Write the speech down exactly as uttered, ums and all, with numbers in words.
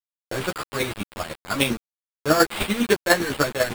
It's a crazy play. I mean, there are two defenders right there.